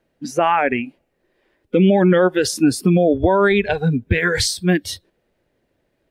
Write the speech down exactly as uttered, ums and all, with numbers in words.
anxiety, the more nervousness, the more worried of embarrassment.